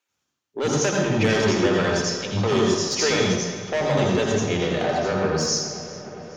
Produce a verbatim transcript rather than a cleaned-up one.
Lists of New Jersey rivers includes streams formerly designated as rivers.